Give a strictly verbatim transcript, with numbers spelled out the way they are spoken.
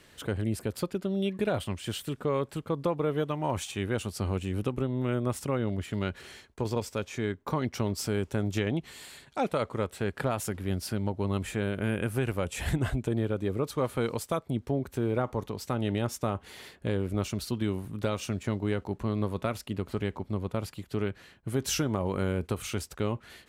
Chylińska, co ty do mnie grasz? No przecież tylko, tylko dobre wiadomości, wiesz o co chodzi. W dobrym nastroju musimy pozostać, kończąc ten dzień, ale to akurat klasyk, więc mogło nam się wyrwać na antenie Radia Wrocław. Ostatni punkt, raport o stanie miasta. W naszym studiu w dalszym ciągu Jakub Nowotarski, doktor Jakub Nowotarski, który wytrzymał to wszystko.